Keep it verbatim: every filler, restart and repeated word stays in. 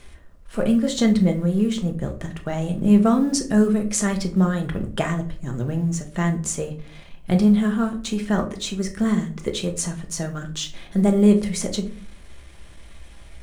For English gentlemen were usually built that way, and Yvonne's overexcited mind went galloping on the wings of fancy, and in her heart she felt that she was glad that she had suffered so much, and then lived through such a